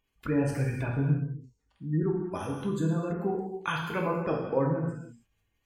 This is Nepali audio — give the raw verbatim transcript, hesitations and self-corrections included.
प्रयास गरे तापनि मेरो पाल्तु जनावरको आक्रामकता बढ्न